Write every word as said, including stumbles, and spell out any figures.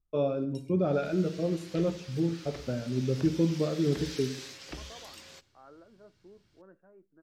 اه المفروض على الاقل خالص ثلاث شهور حتى، يعني يبقى في خطبه قبل ما تكتب. اه طبعا على الاقل ثلاث شهور، وانا شايف